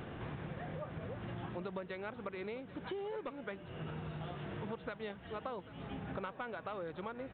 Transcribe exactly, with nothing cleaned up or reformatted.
Untuk boncengar seperti ini kecil banget footstepnya, nggak tahu kenapa, nggak tahu ya, cuman nih